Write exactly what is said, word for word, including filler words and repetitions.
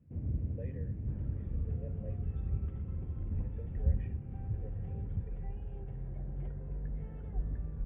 Later, he simply let light proceed in its own direction, whether he was seen.